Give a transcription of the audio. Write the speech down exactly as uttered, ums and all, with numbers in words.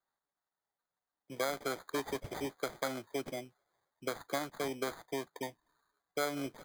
Bardzo skrycie przyciska swoim cudem, bez końca i bez skutku, pełni